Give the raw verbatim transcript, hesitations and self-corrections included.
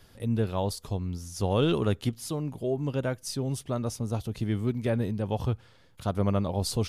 Ende rauskommen soll? Oder gibt es so einen groben Redaktionsplan, dass man sagt, okay, wir würden gerne in der Woche, gerade wenn man dann auch auf Social